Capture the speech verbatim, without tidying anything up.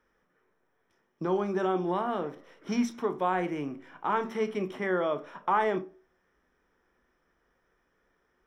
Knowing that I'm loved. He's providing. I'm taken care of. I am